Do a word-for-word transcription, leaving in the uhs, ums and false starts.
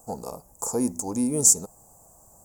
统的可以独立运行的。